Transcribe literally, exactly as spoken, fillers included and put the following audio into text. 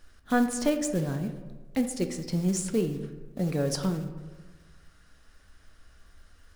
Hans takes the knife and sticks it in his sleeve and goes home.